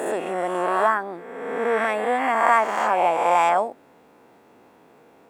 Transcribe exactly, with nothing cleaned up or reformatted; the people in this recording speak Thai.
สืบอยู่วันนี้หรือยังรู้ไหมเรื่องนั้นกลายเป็นข่าวใหญ่ไปแล้ว